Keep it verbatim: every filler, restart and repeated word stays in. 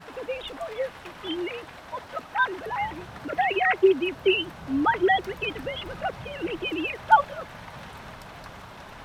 प्रदेश कांग्रेस ने उप कप्तान बनाया बताया कि दीप्ति महिला क्रिकेट विश्व कप खेलने के लिए